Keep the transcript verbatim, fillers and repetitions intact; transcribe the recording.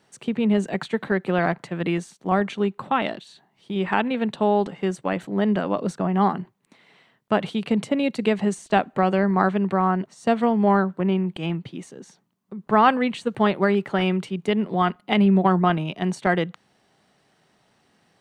is keeping his extracurricular activities largely quiet. He hadn't even told his wife Linda what was going on. But he continued to give his stepbrother, Marvin Braun, several more winning game pieces. Braun reached the point where he claimed he didn't want any more money and started